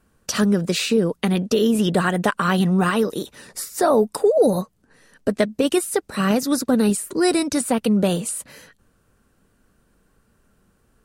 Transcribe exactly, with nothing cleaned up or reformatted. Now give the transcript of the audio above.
tongue of the shoe, and a daisy dotted the I in Riley. So cool! But the biggest surprise was when I slid into second base.